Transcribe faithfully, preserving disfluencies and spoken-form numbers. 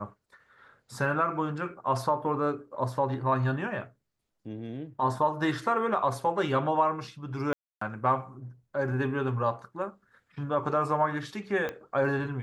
Seneler boyunca asfalt orada asfalt falan yanıyor ya. Hı hı. Asfaltı değiştiler, böyle asfaltta yama varmış gibi duruyor. Yani ben ayırt edebiliyordum rahatlıkla. Şimdi o kadar zaman geçti ki ayırt edilmiyor.